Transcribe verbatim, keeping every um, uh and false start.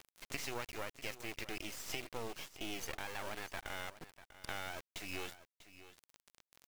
this is what you are just need to do is simple is allow another app uh, to use